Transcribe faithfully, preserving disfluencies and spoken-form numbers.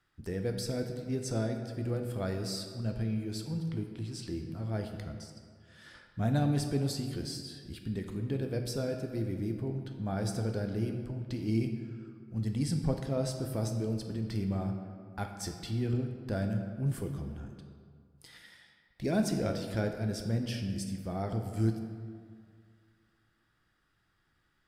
Der Webseite, die dir zeigt, wie du ein freies, unabhängiges und glückliches Leben erreichen kannst. Mein Name ist Benno Siegrist. Ich bin der Gründer der Webseite w w w punkt meistere dein leben punkt de und in diesem Podcast befassen wir uns mit dem Thema Akzeptiere deine Unvollkommenheit. Die Einzigartigkeit eines Menschen ist die wahre Würde.